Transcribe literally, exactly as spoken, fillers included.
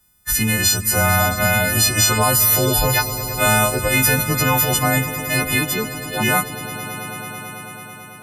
Zien is het, uh, is, is de live te volgen uh, op evenent punt n l volgens mij en op YouTube. Ja.